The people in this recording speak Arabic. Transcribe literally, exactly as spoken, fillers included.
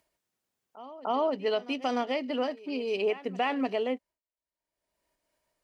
آه، دي آه، دي لطيفة، أنا لطيفة، أنا لغاية دلوقتي هي هي بتتباع بتتباع المجلات. المجلات